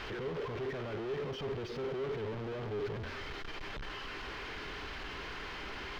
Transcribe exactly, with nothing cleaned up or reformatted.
Gero, korrikalariek oso prestatuak egon behar dute.